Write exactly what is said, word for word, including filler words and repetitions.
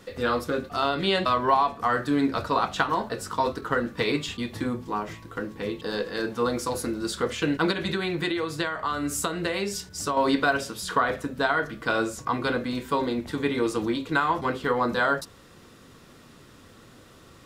announcement. Uh, me and uh, Rob are doing a collab channel. It's called The Current Page, YouTube slash The Current Page. Uh, uh, the link's also in the description. I'm gonna be doing videos there on Sundays, so you better subscribe to there because I'm gonna be filming two videos a week now, one here, one there.